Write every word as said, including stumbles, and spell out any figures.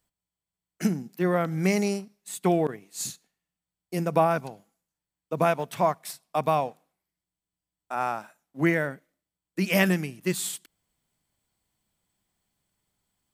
There are many stories in the Bible. The Bible talks about uh, where the enemy, this